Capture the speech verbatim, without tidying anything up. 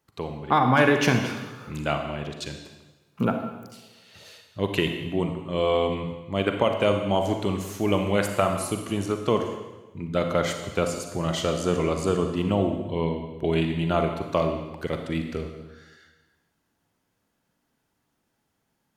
octombrie. Ah, mai recent. Da, mai recent. Da. Ok, bun. Uh, mai departe am avut un Fulham West Ham surprinzător, dacă aș putea să spun așa, zero la zero. Din nou uh, o eliminare total gratuită.